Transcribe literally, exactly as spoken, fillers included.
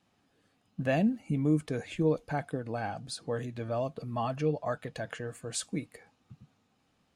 Then, he moved to Hewlett-Packard Labs, where he developed a module architecture for Squeak.